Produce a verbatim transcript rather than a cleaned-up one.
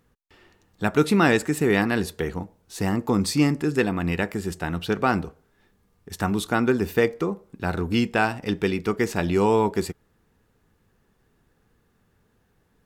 La próxima vez que se vean al espejo, sean conscientes de la manera que se están observando. ¿Están buscando el defecto, la arruguita, el pelito que salió o que se...